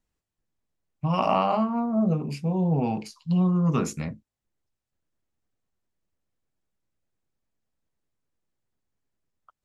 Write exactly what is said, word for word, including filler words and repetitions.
ああ、そう、そういうことですね。